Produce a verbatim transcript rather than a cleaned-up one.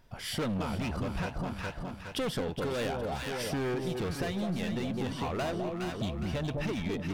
圣玛丽河畔。这首歌呀，是一九三一年的一部好莱坞影片的配乐。